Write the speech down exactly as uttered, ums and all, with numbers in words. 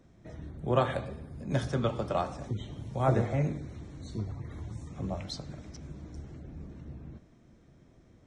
وراح نختبر قدراته. وهذا الحين اللهم صل على